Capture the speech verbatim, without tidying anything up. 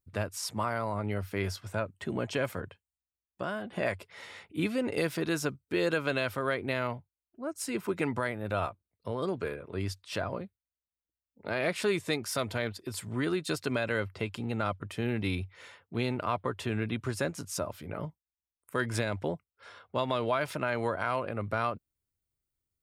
that smile on your face without too much effort. But heck, even if it is a bit of an effort right now, let's see if we can brighten it up. A little bit at least, shall we? I actually think sometimes it's really just a matter of taking an opportunity when opportunity presents itself, you know? For example, while my wife and I were out and about